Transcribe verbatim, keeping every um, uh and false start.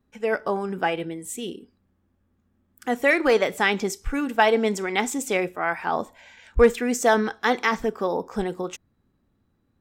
their own vitamin C. A third way that scientists proved vitamins were necessary for our health were through some unethical clinical trials.